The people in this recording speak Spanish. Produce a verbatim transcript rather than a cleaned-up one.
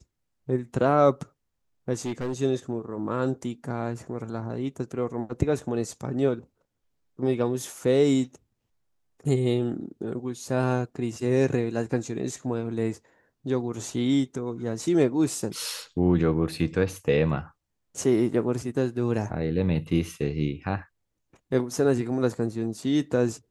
El trap, así canciones como románticas, como relajaditas, pero románticas como en español, como digamos Fate, em, me gusta Cris R, las canciones como de Bless, Yogurcito, y así me gustan. Uy, yogurcito es tema. Sí, Yogurcito es dura. Ahí le metiste, hija. Me gustan así como las cancioncitas.